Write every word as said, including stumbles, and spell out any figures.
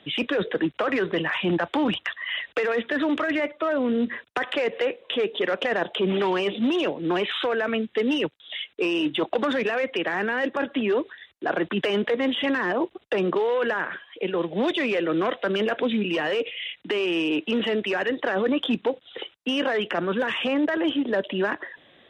municipios, territorios de la agenda pública. Pero este es un proyecto de un paquete que quiero aclarar que no es mío, no es solamente mío. Eh, yo, como soy la veterana del partido, la repitente en el Senado, tengo la el orgullo y el honor, también la posibilidad de, de incentivar el trabajo en equipo, y radicamos la agenda legislativa